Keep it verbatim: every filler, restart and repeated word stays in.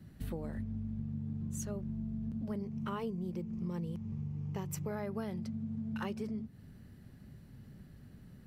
for. So, when I needed money, that's where I went. I didn't...